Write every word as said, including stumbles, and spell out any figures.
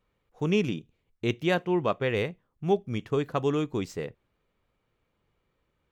শুনিলি এতিয়া তোৰ বাপেৰে মোক মিঠৈ খাবলৈ কৈছে